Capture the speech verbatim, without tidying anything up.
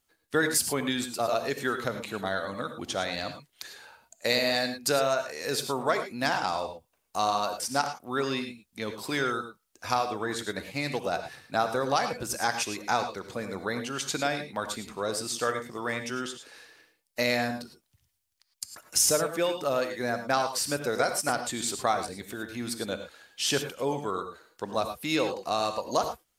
Very disappointing news uh, if you're a Kevin Kiermaier owner, which I am. And uh, as for right now, uh, it's not really you know clear how the Rays are going to handle that. Now, their lineup is actually out. They're playing the Rangers tonight. Martin Perez is starting for the Rangers. And center field, uh, you're going to have Mallex Smith there. That's not too surprising. You figured he was going to shift over from left field. Uh, but left